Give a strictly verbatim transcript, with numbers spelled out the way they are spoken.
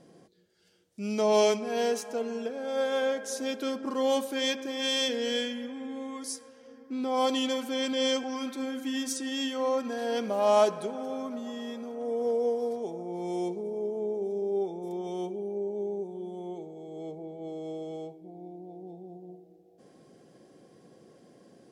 Non est lex et propheteus, non in venerunt visionem ad Domino.